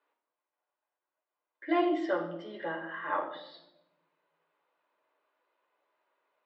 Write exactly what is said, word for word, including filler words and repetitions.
Play some diva house.